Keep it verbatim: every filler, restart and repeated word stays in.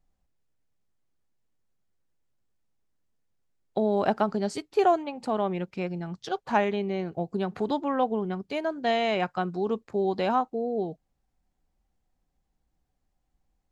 어, 약간 그냥 시티러닝처럼 이렇게 그냥 쭉 달리는, 어, 그냥 보도블록으로 그냥 뛰는데 약간 무릎 보호대하고,